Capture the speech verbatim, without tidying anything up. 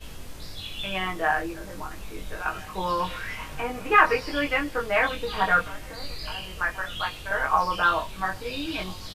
And, uh, you know, they wanted to, so that was cool. And, yeah, basically then from there we just had our, I did my first lecture all about marketing and